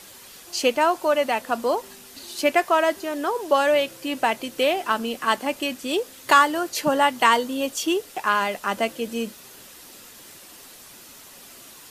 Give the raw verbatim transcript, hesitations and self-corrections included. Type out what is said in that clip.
সেটাও করে দেখাবো। সেটা করার জন্য বড় একটি বাটিতে আমি আধা কেজি কালো ছোলার ডাল নিয়েছি আর আধা কেজি